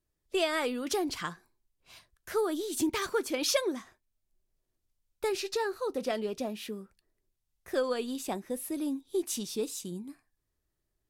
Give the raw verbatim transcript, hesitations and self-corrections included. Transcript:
恋爱如战场，可我已经大获全胜了。但是战后的战略战术，可我亦想和司令一起学习呢。